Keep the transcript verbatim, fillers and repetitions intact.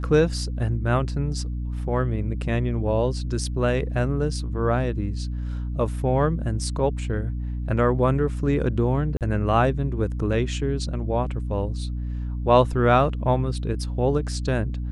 Cliffs and mountains forming the canyon walls display endless varieties of form and sculpture and are wonderfully adorned and enlivened with glaciers and waterfalls, while throughout almost its whole extent